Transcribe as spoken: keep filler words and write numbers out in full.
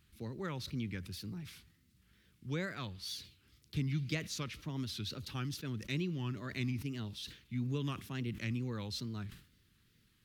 for it. Where else can you get this in life? Where else can you get such promises of time spent with anyone or anything else? You will not find it anywhere else in life.